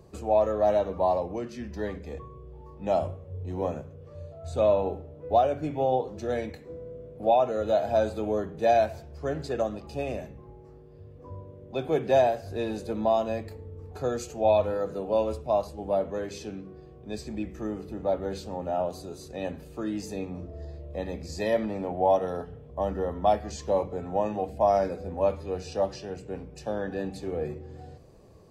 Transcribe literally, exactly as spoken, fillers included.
This water right out of the bottle, would you drink it? No, you wouldn't. So why do people drink water that has the word death printed on the can? Liquid death is demonic, cursed water of the lowest possible vibration, and this can be proved through vibrational analysis and freezing and examining the water under a microscope, and one will find that the molecular structure has been turned into a